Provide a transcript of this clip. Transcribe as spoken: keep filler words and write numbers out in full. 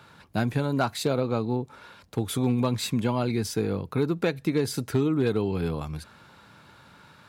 남편은 낚시하러 가고 독수공방 심정 알겠어요. 그래도 백디가 있어 덜 외로워요 하면서.